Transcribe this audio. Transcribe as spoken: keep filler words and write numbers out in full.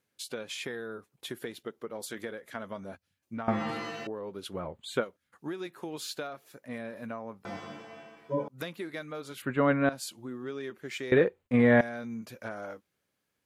to share to Facebook, but also get it kind of on the non world as well. So really cool stuff and, and all of that. Well, thank you again, Moses, for joining us. We really appreciate it. And uh,